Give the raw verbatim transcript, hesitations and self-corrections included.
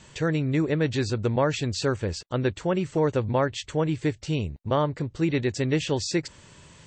turning new images of the Martian surface. On the twenty-fourth of March twenty fifteen, M O M completed its initial six